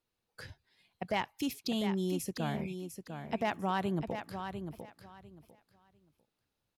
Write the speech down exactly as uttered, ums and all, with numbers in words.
about fifteen, about years, fifteen ago, years ago about writing a book. About writing a book. About writing a book.